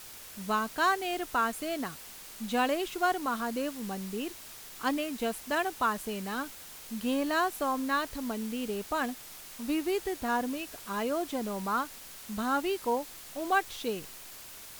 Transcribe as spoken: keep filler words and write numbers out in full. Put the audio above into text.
વાંકાનેર પાસેના જડેશ્વર મહાદેવ મંદિર અને જસદણ પાસેના ઘેલા સોમનાથ મંદિરે પણ વિવિધ ધાર્મિક આયોજનોમાં ભાવિકો ઉમટશે.